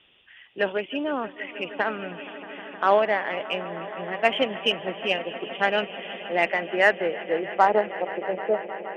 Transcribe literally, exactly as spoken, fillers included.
Los vecinos que están ahora en, en la calle sí nos decían que escucharon la cantidad de, de disparos, por supuesto,